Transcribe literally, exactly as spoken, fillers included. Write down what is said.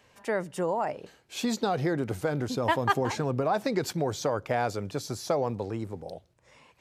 of joy. She's not here to defend herself, unfortunately, but I think it's more sarcasm, just it's so unbelievable.